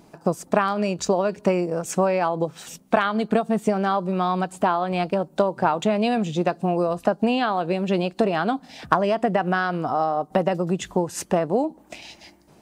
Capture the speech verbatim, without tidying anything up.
Ako správny človek tej svojej, alebo správny profesionál by mal mať stále nejakého toho kauča. Ja neviem, či tak fungujú ostatní, ale viem, že niektorí áno. Ale ja teda mám uh, pedagogičku spevu.